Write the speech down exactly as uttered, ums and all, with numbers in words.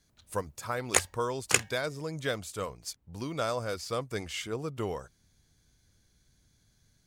From timeless pearls to dazzling gemstones, Blue Nile has something she'll adore.